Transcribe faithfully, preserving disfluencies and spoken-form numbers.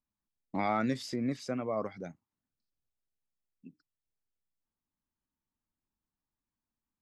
آه نفسي نفسي انا بقى اروح ده.